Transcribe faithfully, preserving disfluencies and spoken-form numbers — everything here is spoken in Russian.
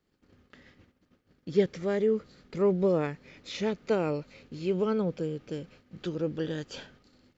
Я творю, труба, шатал, ебанутая ты, дура, блядь.